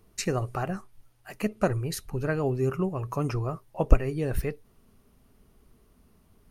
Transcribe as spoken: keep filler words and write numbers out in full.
l'absència del pare, aquest permís podrà gaudir-lo el cònjuge o parella de fet.